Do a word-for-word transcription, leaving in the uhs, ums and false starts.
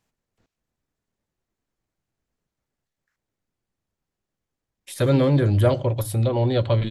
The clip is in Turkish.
İşte ben de onu diyorum. Can korkusundan onu yapabilir.